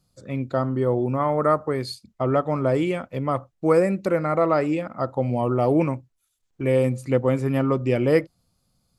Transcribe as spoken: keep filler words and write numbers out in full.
En cambio, uno ahora pues habla con la I A, es más, puede entrenar a la I A a cómo habla uno. Le, le puede enseñar los dialectos